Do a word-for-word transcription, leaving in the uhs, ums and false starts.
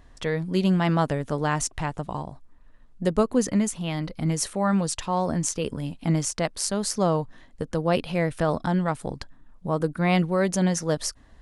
leading my mother the last path of all. The book was in his hand, and his form was tall and stately, and his step so slow that the white hair fell unruffled, while the grand words on his lips